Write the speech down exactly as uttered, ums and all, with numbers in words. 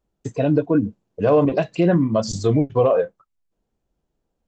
الكلام ده كله اللي هو من الاخر كده ما تصدموش برايك.